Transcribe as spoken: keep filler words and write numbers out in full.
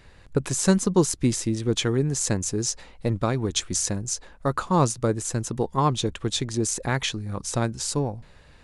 But the sensible species which are in the senses, and by which we sense, are caused by the sensible object which exists actually outside the soul.